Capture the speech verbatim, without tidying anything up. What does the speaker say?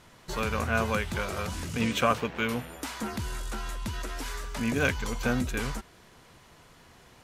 So I don't have like uh, maybe Chocolate Boo. Maybe that Goten too.